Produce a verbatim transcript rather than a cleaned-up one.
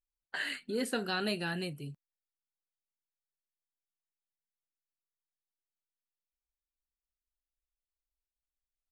ये सब गाने गाने थे।